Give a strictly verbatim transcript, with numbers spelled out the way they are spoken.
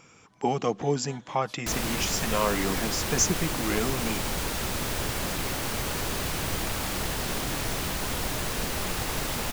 Both opposing parties in each scenario have specific real needs.